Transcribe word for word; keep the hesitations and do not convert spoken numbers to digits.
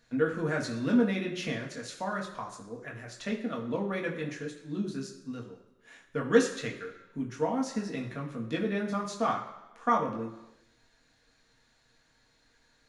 lender who has eliminated chance as far as possible and has taken a low rate of interest loses little. The risk taker who draws his income from dividends on stock probably